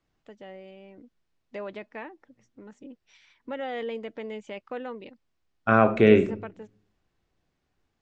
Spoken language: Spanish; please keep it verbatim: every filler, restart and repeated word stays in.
allá de, de Boyacá, creo que se llama así. Bueno, de la independencia de Colombia. Ah, ok. Entonces esa parte